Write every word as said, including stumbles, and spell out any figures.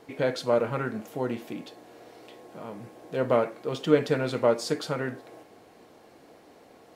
apex about one hundred forty feet. Um, they're about, those two antennas are about six hundred